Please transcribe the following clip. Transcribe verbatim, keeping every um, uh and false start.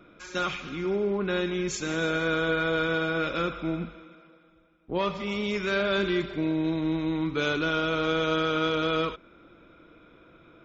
تستحيون نساءكم وفي ذلكم بلاء